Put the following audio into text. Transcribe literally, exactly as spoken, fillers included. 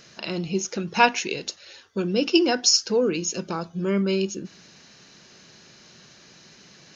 and his compatriot were making up stories about mermaids